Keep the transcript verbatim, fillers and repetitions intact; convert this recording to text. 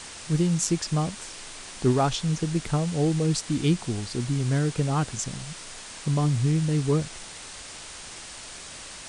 Within six months, the Russians had become almost the equals of the American artisans among whom they worked.